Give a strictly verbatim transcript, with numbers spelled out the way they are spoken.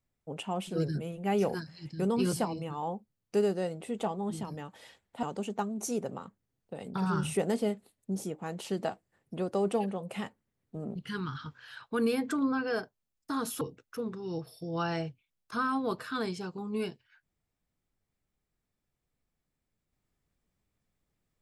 超市里有的，面应该有是的，有的，有那种有的，有的。小苗，对对对，你去找那种有的小苗，它都是当季的嘛，对，你就是啊，选那些你喜欢吃的，你就都种种看，嗯。你看嘛哈，我连种那个大蒜种不活哎，它我看了一下攻略，